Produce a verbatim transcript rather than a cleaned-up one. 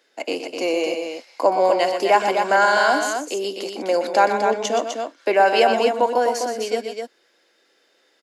este, como unas tiras animadas y que me gustaban mucho, pero había muy poco de esos videos